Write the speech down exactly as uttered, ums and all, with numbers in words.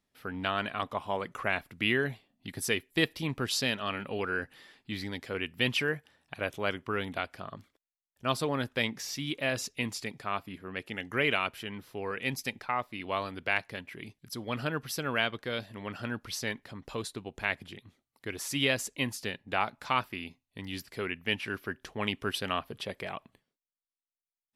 for non-alcoholic craft beer. You can save fifteen percent on an order using the code ADVENTURE at athletic brewing dot com. And also want to thank C S Instant Coffee for making a great option for instant coffee while in the backcountry. It's a one hundred percent Arabica and one hundred percent compostable packaging. Go to c s instant dot coffee and use the code ADVENTURE for twenty percent off at checkout.